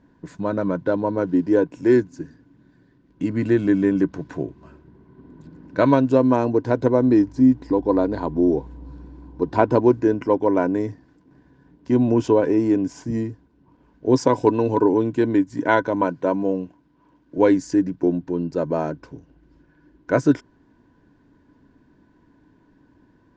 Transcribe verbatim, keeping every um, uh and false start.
o fumana matamo a mabedi a tletse ebile le leng le phophoma. Ka mantswe a mang bothata ba metsi Tlokolane ha boa. Bothata bo teng Tlokolane ke mmuso wa A N C o sa kgoneng hore o nke metsi a ka matamong wa ise dipompong tsa batho. Ka se